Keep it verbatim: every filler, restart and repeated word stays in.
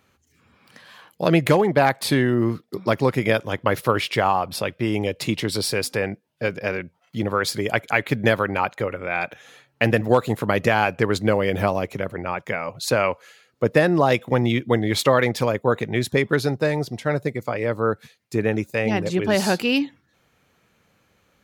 Well, I mean, going back to like looking at like my first jobs, like being a teacher's assistant at, at a university, I, I could never not go to that. And then working for my dad, there was no way in hell I could ever not go. So, but then like when you when you're starting to like work at newspapers and things, I'm trying to think if I ever did anything. Yeah, did that you was, play hooky?